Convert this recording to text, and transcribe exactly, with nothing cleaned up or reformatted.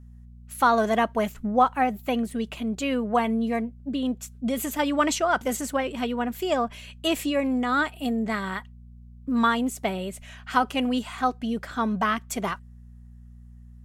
follow that up with what are the things we can do when you're being, this is how you want to show up, this is what, how you want to feel. If you're not in that mind space, how can we help you come back to that?